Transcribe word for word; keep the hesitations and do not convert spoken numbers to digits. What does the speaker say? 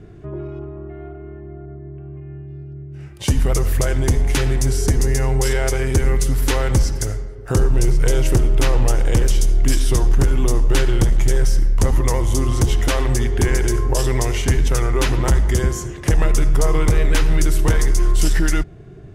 Chief out of flight, nigga can't even see me. I'm way out of here, I'm too far in the sky. Heard me, it's ash for the dog, my ashes. Bitch so pretty, look better than Cassie. Puffin' on Zooters and she calling me daddy. Walking on shit, turn it up and not gassy. Came out the gutter, they ain't never me the swagger. Security